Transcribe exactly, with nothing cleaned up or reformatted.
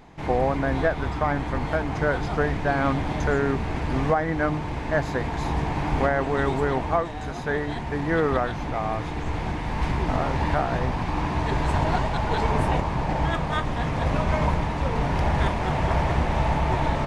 and then get the train from Fenchurch Street down to Rainham, Essex, where we'll, we'll hope to see the Eurostars. Okay.